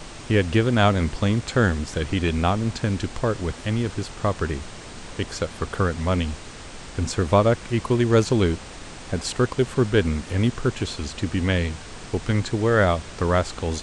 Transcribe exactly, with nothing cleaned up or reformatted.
He had given out in plain terms that he did not intend to part with any of his property, except for current money, and Servadac, equally resolute, had strictly forbidden any purchases to be made, hoping to wear out the rascal's